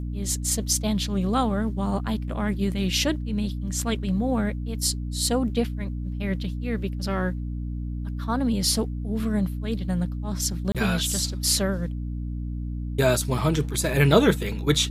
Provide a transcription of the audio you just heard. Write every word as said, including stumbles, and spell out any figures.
is substantially lower, while I could argue they should be making slightly more, it's so different compared to here because our economy is so overinflated and the cost of living yes. is just absurd. Yes, one hundred percent. And another thing, which